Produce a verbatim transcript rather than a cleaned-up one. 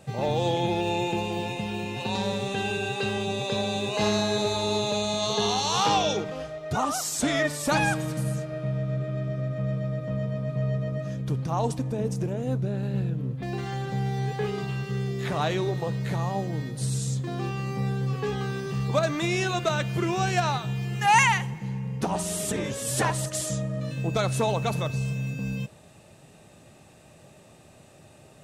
Tas ir sests. Tu tausti pēc drēbēm, kailuma kauns. Vai mīla bēg projām? Nē! Tas ir sesks. Un tagad solo Kaspars.